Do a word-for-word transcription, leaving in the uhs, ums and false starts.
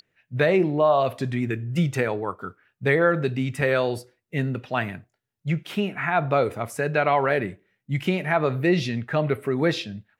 They love to be the detail worker. They're the details in the plan. You can't have both. I've said that already. You can't have a vision come to fruition